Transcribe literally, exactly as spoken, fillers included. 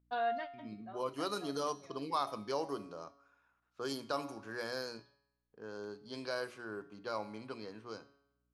呃，那你呢？我觉得你的普通话很标准的，所以当主持人，呃，应该是比较名正言顺。